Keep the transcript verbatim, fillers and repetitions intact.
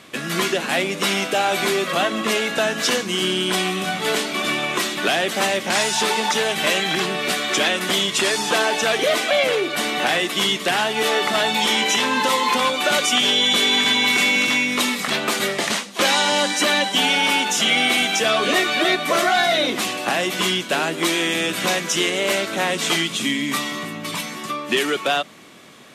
你的海底大乐团陪伴着你，来拍拍手跟着 Henry 转一圈大叫耶嘿，海底大乐团已经统统到齐，大家一起叫 Hip Hip Hooray， 海底大乐团揭开序曲 They're about